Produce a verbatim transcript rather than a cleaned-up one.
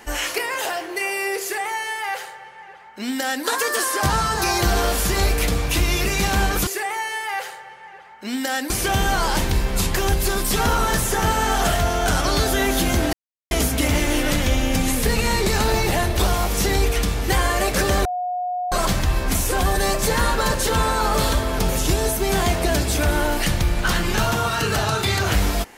난 못해줘서 이렇게 길이 없어 난 웃어 죽어도 좋았어